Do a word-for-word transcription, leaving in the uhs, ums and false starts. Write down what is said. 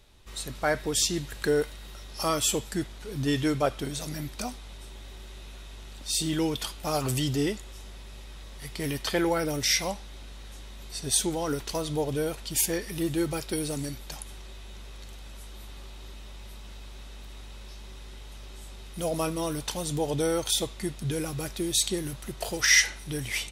C'est pas impossible que un s'occupe des deux batteuses en même temps. Si l'autre part vidée et qu'elle est très loin dans le champ, c'est souvent le transbordeur qui fait les deux batteuses en même temps. Normalement, le transbordeur s'occupe de la batteuse qui est le plus proche de lui.